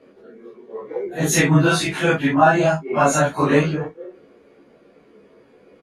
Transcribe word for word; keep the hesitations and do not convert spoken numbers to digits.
El segundo ciclo de primaria pasa al colegio.